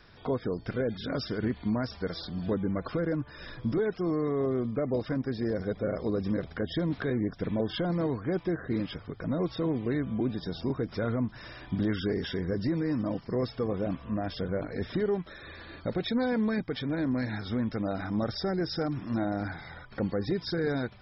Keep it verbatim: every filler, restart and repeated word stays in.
Кофилд Ред Джаз, Рип Мастерс, Бобби Макферрин. Дуэту Дабл Фэнтезі гэта Уладзімир Ткаченко, Віктор Малчанаў. Гэтых і іншых выканаўцаў вы будзеце слухаць цягам бліжэйшай гадзіны наўпроставага нашага эфіру. А пачынаем мы, пачынаем мы з Уінтона Марсаліса. Кампазіцыя